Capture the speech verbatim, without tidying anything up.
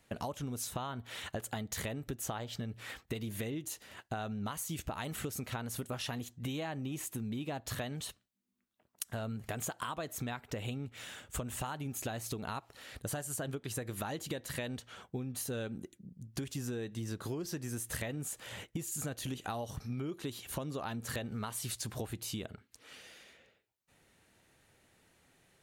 autonomes Fahren als einen Trend bezeichnen, der die Welt ähm, massiv beeinflussen kann. Es wird wahrscheinlich der nächste Megatrend. Ähm, ganze Arbeitsmärkte hängen von Fahrdienstleistungen ab. Das heißt, es ist ein wirklich sehr gewaltiger Trend und ähm, durch diese diese Größe dieses Trends ist es natürlich auch möglich, von so einem Trend massiv zu profitieren.